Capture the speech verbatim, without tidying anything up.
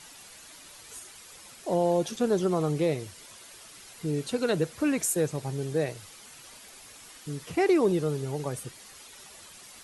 어, 추천해 줄 만한 게, 그, 최근에 넷플릭스에서 봤는데, 이 캐리온이라는 영화가 있었,